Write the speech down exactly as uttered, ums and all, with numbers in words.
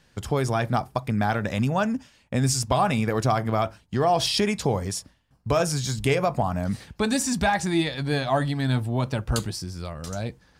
The toy's life not fucking matter to anyone. And this is Bonnie that we're talking about. You're all shitty toys. Buzz has just gave up on him. But this is back to the the argument of what their purposes are, right?